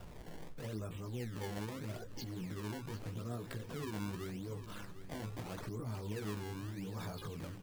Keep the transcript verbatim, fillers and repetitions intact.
ee la rabo gobolada iyo dowladda federaalka ee mideeyo oo cashuuraha loo ururiyo waxaasoo dhan